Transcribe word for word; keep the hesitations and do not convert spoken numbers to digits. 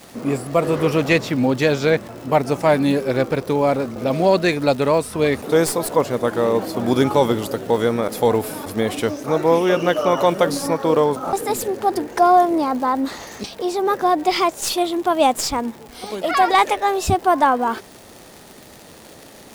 Jest bardzo dużo dzieci, młodzieży, bardzo fajny repertuar dla młodych, dla dorosłych. To jest odskocznia taka od budynkowych, że tak powiem, tworów w mieście. No bo jednak no, kontakt z naturą. Jesteśmy pod gołym niebem i że mogę oddychać świeżym powietrzem. I to dlatego mi się podoba.